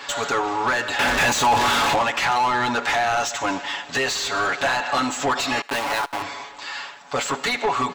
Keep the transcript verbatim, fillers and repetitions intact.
with a red pencil on a calendar in the past when this or that unfortunate thing happened. But for people who